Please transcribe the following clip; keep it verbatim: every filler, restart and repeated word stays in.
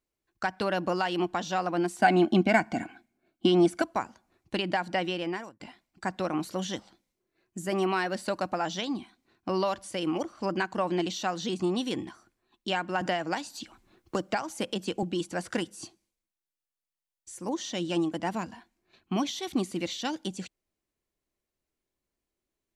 которая была ему пожалована самим императором, и низко пал, предав доверие народа, которому служил. Занимая высокое положение, лорд Сеймур хладнокровно лишал жизни невинных и, обладая властью, пытался эти убийства скрыть. Слушая, я негодовала. Мой шеф не совершал этих